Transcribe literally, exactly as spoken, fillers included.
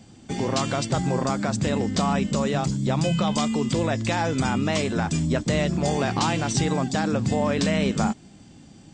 Kun rakastat mun rakastelutaitoja ja mukava kun tulet käymään meillä ja teet mulle aina silloin tällöin voi leivä.